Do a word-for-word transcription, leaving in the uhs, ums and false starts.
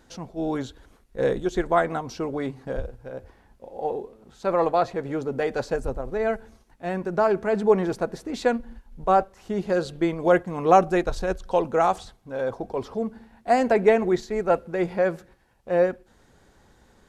Who is uh, U C Irvine, I'm sure we, uh, uh, all, several of us have used the data sets that are there. And Daryl Prejbon is a statistician, but he has been working on large data sets called graphs, uh, who calls whom. And again, we see that they have uh,